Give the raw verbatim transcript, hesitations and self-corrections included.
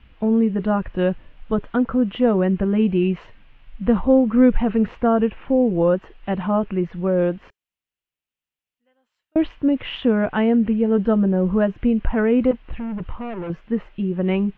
Only the doctor, but Uncle Joe and the ladies, the whole group having started forward at Hartley's words. "Let us first make sure I am the yellow domino who has been paraded through the parlors this evening.